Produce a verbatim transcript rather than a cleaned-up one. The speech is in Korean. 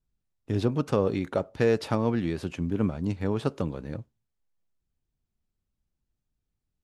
예전부터 이 카페 창업을 위해서 준비를 많이 해오셨던 거네요.